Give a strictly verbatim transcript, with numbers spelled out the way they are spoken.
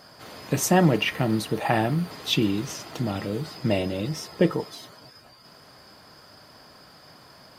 The sandwich comes with ham, cheese, tomatoes, mayonnaise, pickles.